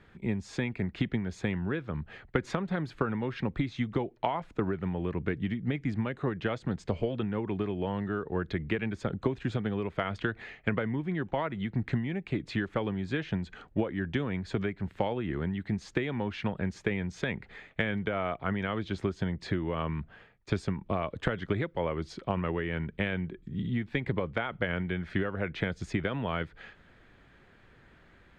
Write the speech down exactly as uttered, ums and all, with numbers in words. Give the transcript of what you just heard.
in sync and keeping the same rhythm. But sometimes for an emotional piece, you go off the rhythm a little bit. You do make these micro adjustments to hold a note a little longer or to get into some, go through something a little faster. And by moving your body, you can communicate to your fellow musicians what you're doing so they can follow you, and you can stay emotional and stay in sync. And uh, I mean, I was just listening to um, to some uh, Tragically Hip while I was on my way in, and you think about that band, and if you ever had a chance to see them live,